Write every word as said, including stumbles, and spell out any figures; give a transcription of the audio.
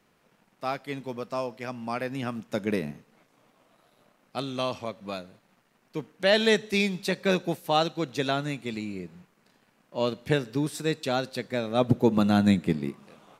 ताकि इनको बताओ कि हम माड़े नहीं, हम तगड़े हैं। अल्लाह अकबर। तो पहले तीन चक्कर कुफ्फार को जलाने के लिए और फिर दूसरे चार चक्कर रब को मनाने के लिए।